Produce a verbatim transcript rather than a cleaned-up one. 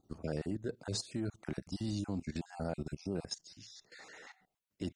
Wrede assure que la division du général Jolaski est